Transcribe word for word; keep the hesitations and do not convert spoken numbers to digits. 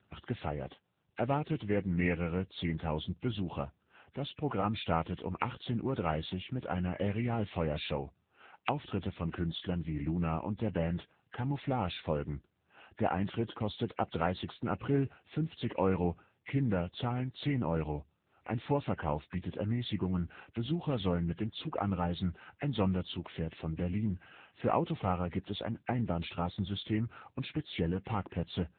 wird gefeiert. Erwartet werden mehrere Zehntausend Besucher. Das Programm startet um achtzehn Uhr dreißig mit einer Aerialfeuershow. Auftritte von Künstlern wie Luna und der Band Camouflage folgen. Der Eintritt kostet ab dreißigsten April fünfzig Euro, Kinder zahlen zehn Euro. Ein Vorverkauf bietet Ermäßigungen, Besucher sollen mit dem Zug anreisen, ein Sonderzug fährt von Berlin. Für Autofahrer gibt es ein Einbahnstraßensystem und spezielle Parkplätze.